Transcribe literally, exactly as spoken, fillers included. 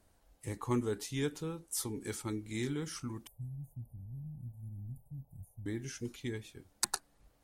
Er konvertierte zum evangelisch-lutherischen Glauben und wurde Mitglied der Schwedischen Kirche.